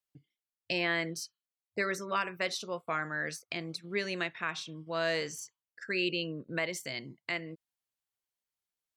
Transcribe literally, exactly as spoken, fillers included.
and there was a lot of vegetable farmers, and really my passion was creating medicine. And